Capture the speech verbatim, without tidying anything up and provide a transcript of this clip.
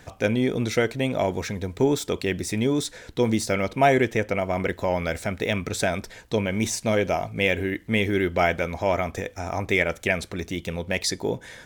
En ny undersökning av Washington Post och A B C News, de visar nu att majoriteten av amerikaner, femtioen procent, de är missnöjda med hur, med hur Biden har hanterat gränspolitiken mot Mexiko.